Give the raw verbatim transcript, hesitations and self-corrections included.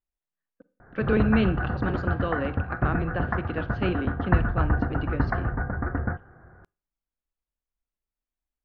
Rydw i'n mynd achos mae'n noson Nadolig ac mam i'n dathlu gyda'r teulu cyn i'r plant fynd i gysgu.